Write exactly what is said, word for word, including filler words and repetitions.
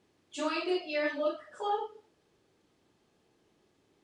Joined an ear look club?